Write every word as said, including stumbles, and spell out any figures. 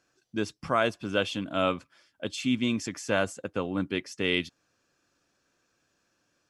this prized possession of achieving success at the Olympic stage.